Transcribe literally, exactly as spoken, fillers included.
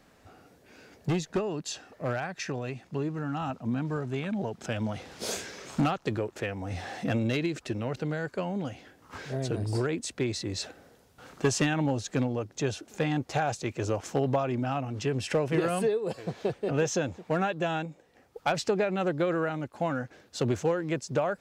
These goats are actually, believe it or not, a member of the antelope family, not the goat family, and native to North America only. Very it's nice. A great species. This animal is going to look just fantastic as a full body mount on Jim's trophy yes, room. It will. Now listen, we're not done. I've still got another goat around the corner, so before it gets dark,